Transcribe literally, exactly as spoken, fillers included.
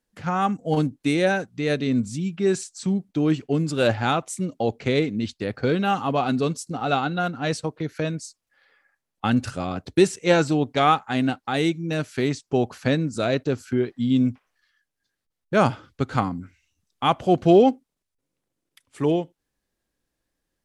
kam und der, der den Siegeszug durch unsere Herzen, okay, nicht der Kölner, aber ansonsten alle anderen Eishockey-Fans, antrat, bis er sogar eine eigene Facebook-Fanseite für ihn ja, bekam. Apropos, Flo,